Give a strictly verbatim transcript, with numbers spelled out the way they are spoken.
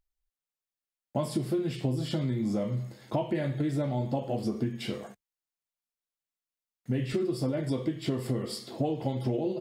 Once you finish positioning them, copy and paste them on top of the picture. Make sure to select the picture first. Hold Control